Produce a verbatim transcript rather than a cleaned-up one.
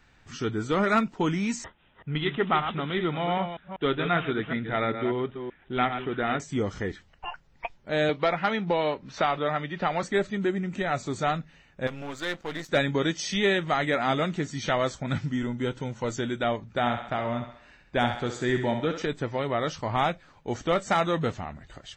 شده. ظاهراً پلیس میگه که بخشنامه‌ای به ما داده نشده که این تردد لغو شده است یا خیر. برای همین با سردار حمیدی تماس گرفتیم ببینیم که اساساً موضع پلیس در این باره چیه و اگر الان کسی شب از خونه بیرون بیاد تو اون فاصله ده تقریباً ده تا سه بامداد چه اتفاقی براش خواهد افتاد. سردار بفرمایید. خواهش